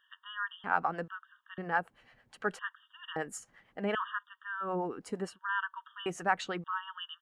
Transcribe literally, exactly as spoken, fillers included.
they already have on the books is good enough to protect students, and they don't have to go to this radical place of actually violating